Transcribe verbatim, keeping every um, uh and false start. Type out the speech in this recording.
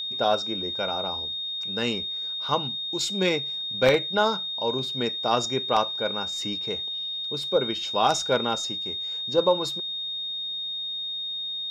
ताजगी लेकर आ रहा हूँ। नहीं, हम उसमें बैठना और उसमें ताजगी प्राप्त करना सीखें, उस पर विश्वास करना सीखें। जब हम उसमें